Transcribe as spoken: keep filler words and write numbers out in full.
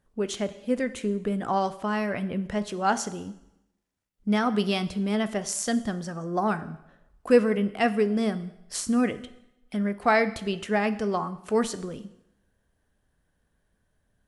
which had hitherto been all fire and impetuosity, now began to manifest symptoms of alarm, quivered in every limb, snorted, and required to be dragged along forcibly.